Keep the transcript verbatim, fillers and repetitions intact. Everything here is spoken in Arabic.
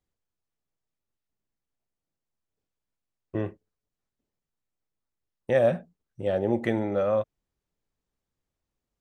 مم. ياه. يعني ممكن اه